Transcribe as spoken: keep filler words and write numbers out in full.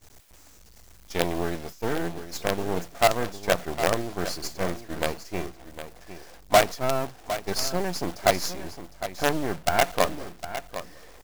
January the third, starting with Proverbs chapter one, verses ten through nineteen. My child, if sinners entice you, turn your back on them.